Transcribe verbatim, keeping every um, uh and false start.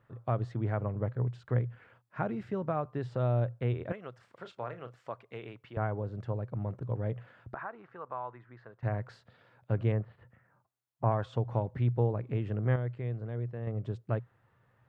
Obviously, we have it on record, which is great. How do you feel about this? Uh, a I didn't know. What the, first of all, I didn't know what the fuck A A P I was until like a month ago, right? But how do you feel about all these recent attacks against our so-called people, like Asian Americans and everything, and just like